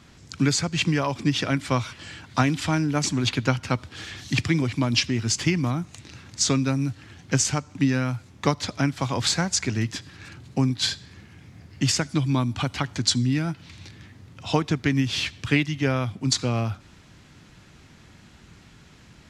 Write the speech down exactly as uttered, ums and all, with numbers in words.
Und das habe ich mir auch nicht einfach einfallen lassen, weil ich gedacht habe, ich bringe euch mal ein schweres Thema, sondern es hat mir Gott einfach aufs Herz gelegt. Und ich sage noch mal ein paar Takte zu mir. Heute bin ich Prediger unserer